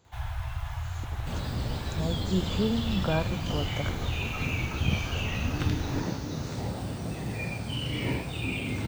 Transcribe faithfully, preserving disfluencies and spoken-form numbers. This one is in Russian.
найти фильм гарри поттер